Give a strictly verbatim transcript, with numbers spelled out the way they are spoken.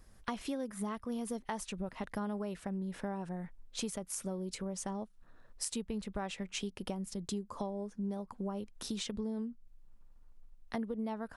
I feel exactly as if Esterbrook had gone away from me forever, she said slowly to herself, stooping to brush her cheek against a dew-cold, milk-white Keisha bloom, and would never